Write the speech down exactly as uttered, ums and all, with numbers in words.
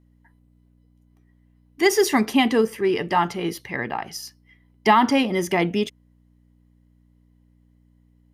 This is from Canto three of Dante's Paradise. Dante and his guide Beatrice